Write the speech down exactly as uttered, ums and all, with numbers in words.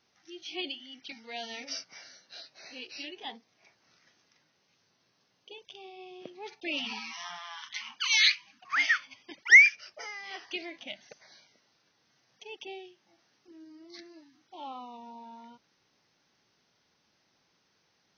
You tried to eat your brother. Wait, do it again. Okay, where's Brady? Give her a kiss. K K. Aww.